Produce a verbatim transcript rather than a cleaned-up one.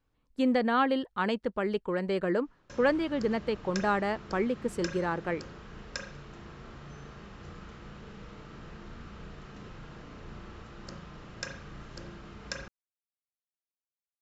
இந்த நாளில் அனைத்து பள்ளிக் குழந்தைகளும் குழந்தைகள் தினத்தைக் கொண்டாட பள்ளிக்கு செல்கிறார்கள்.